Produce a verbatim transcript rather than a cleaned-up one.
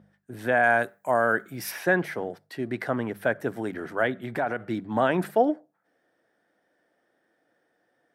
that are essential to becoming effective leaders, right? You've got to be mindful.